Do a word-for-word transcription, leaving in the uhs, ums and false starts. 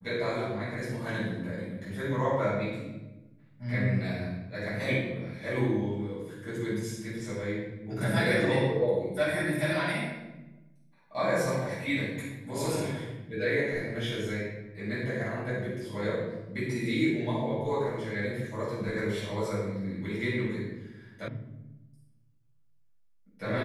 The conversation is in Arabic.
بجد عاوز اخد معاك، كان اسمه انابل تقريبا، كان فيلم رعب امريكي. كان امم لا كان حلو حلو، فكرته بنت ستين في سبعين، انت وكان فاكر بدايته اول رعب. فاكر بيتكلم عن ايه؟ اه يا صاحبي احكي لك، بص يا قول لي. صاحبي، البدايه كانت ماشيه ازاي. ان انت كان عندك بنت صغيره، البنت دي امها وابوها كانوا شغالين في حوارات الدجل والشعوذه وال- والجن وكده. تمام.